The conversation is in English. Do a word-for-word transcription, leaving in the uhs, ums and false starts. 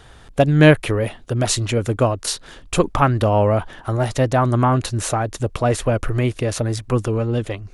Then Mercury, the messenger of the gods, took Pandora and led her down the mountainside to the place where Prometheus and his brother were living.